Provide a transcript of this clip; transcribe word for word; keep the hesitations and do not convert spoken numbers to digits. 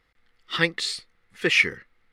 Heinz Fischer.